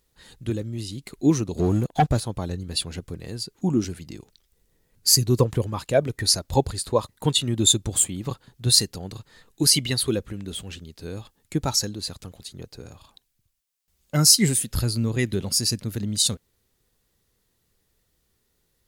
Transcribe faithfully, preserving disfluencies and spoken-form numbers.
de la musique au jeu de rôle en passant par l'animation japonaise ou le jeu vidéo. C'est d'autant plus remarquable que sa propre histoire continue de se poursuivre, de s'étendre, aussi bien sous la plume de son géniteur que par celle de certains continuateurs. Ainsi, je suis très honoré de lancer cette nouvelle émission